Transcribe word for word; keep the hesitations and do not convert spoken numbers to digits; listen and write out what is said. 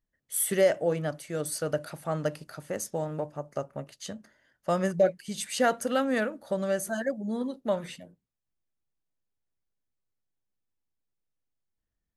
Süre oynatıyor o sırada kafandaki kafes bomba patlatmak için. Falan biz bak hiçbir şey hatırlamıyorum. Konu vesaire bunu unutmamışım.